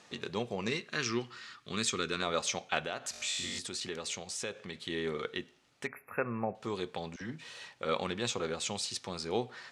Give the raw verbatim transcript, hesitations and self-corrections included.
Et donc on est à jour. On est sur la dernière version à date. Il existe aussi la version sept, mais qui est, euh, est extrêmement peu répandue. Euh, on est bien sur la version six point zéro.